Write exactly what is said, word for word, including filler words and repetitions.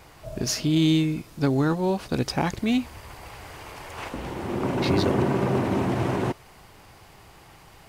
Is he the werewolf that attacked me? She's open.